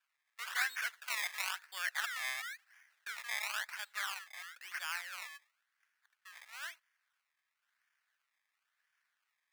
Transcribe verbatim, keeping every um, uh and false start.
The sons of Korach were Amram, Izhar, Hebron, and Uzziel.